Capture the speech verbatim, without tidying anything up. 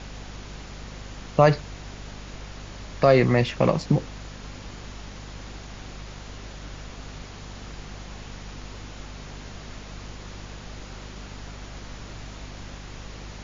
طيب. طيب ماشي خلاص م...